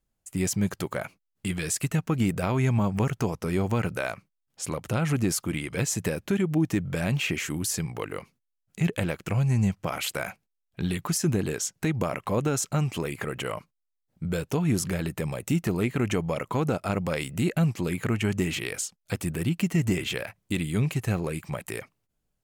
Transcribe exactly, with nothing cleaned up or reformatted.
Ties mygtuką. Įveskite pageidaujamą vartotojo vardą. Slaptažodis, kurį įvesite, turi būti bent šešių simbolių. Ir elektroninį paštą. Likusi dalis tai barkodas ant laikrodžio. Be to jūs galite matyti laikrodžio barkodą arba I D ant laikrodžio dėžės. Atidarykite dėžę ir junkite laikmatį.